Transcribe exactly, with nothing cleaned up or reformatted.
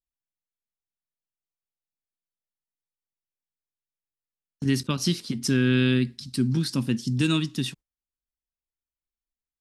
C'est des sportifs qui te, qui te boostent, en fait, qui te donnent envie de te suivre.